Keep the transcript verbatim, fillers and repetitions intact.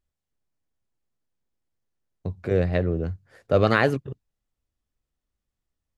اوكي، حلو ده. طب انا عايز